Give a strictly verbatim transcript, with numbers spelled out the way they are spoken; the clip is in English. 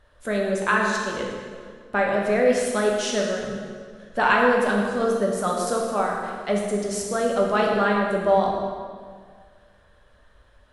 Frame was agitated by a very slight shivering. The eyelids unclosed themselves so far as to display a white line of the ball.